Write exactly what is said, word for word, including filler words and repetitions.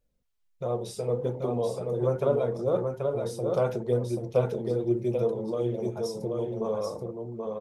لا بس انا بجد لا بس هم انا تقريبا بجد ثلاث هم اجزاء. تقريبا ثلاث انا اجزاء استمتعت انا بجد بالثلاث استمتعت اجزاء بجد دول جدا، استمتعت والله بجد يعني جدا حسيت ان والله هم يعني حسيت ان هم